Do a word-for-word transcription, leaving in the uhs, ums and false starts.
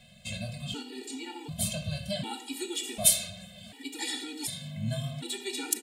Dlatego, że miałem koncertu E T M A i wy go śpiewacie. I to się to... No.